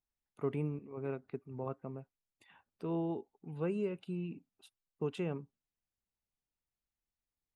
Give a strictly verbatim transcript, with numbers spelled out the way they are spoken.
Protein वगैरह कित बहुत कम है। तो वही है कि सोचे हम